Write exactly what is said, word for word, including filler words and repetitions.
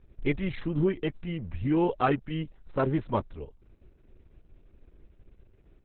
এটি শুধুই একটি ভিওআইপি সার্ভিস মাত্র।